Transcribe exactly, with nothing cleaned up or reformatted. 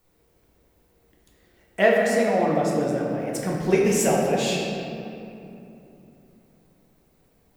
Every single one of us lives that way. It's completely selfish.